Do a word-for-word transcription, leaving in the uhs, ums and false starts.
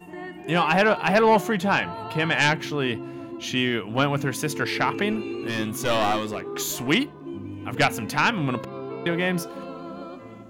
you know, I had a, I had a little free time. Kim actually, she went with her sister shopping, and so I was like, sweet, I've got some time. I'm gonna play video games.